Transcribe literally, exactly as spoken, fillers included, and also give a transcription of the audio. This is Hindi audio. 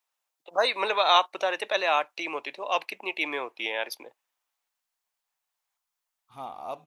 तो भाई मतलब आप बता रहे थे पहले आठ टीम होती थी, अब कितनी टीमें होती हैं यार इसमें? हाँ अब